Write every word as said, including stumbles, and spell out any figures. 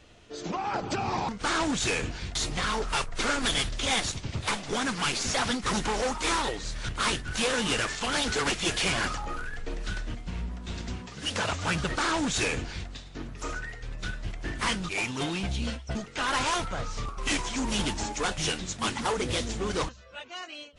Sparta! Bowser is now a permanent guest at one of my seven Koopa hotels. I dare you to find her if you can. We gotta find the Bowser. And hey, Luigi, you gotta help us. If you need instructions on how to get through the... Spaghetti!